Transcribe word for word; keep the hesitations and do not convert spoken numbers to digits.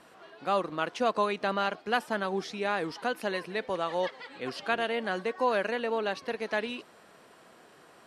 Gaur martxoak hogeita hamar plaza nagusia Euskaltzalez lepo dago euskararen aldeko errelebo lasterketari